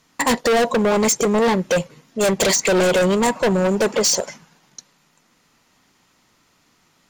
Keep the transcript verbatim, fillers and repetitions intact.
actúa como un estimulante, mientras que la heroína como un depresor.